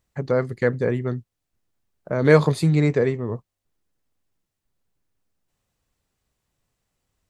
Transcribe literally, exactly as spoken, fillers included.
واحد واحد بكام تقريبا؟ آه مية وخمسين جنيه تقريبا.